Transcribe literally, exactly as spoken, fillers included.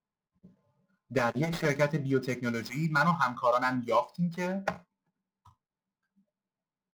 در یک شرکت بیوتکنولوژی من و همکارانم یافتیم که